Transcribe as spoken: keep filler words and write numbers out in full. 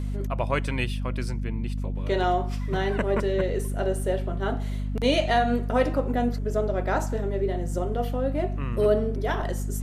Aber heute nicht. Heute sind wir nicht vorbereitet. Genau. Nein, heute ist alles sehr spontan. Nee, ähm, heute kommt ein ganz besonderer Gast. Wir haben ja wieder eine Sonderfolge. Mhm. Und ja, es ist